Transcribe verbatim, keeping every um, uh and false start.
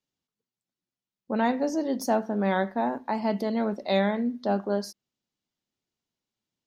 When I visited South America, I had dinner with Aaron Douglas.